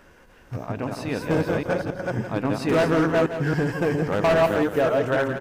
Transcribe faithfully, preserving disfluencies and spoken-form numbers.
Uh, I don't see it. I don't see it. Driver, driver, driver.